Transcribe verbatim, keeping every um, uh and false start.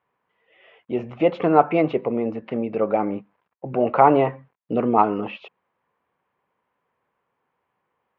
Jest wieczne napięcie pomiędzy tymi drogami, obłąkanie, normalność.